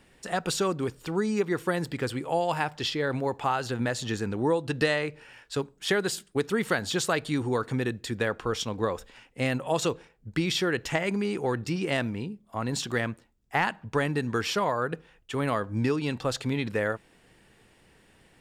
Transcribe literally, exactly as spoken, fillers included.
episode with three of your friends because we all have to share more positive messages in the world today. So share this with three friends just like you who are committed to their personal growth. And also be sure to tag me or D M me on Instagram at Brendon Burchard. Join our million plus community there.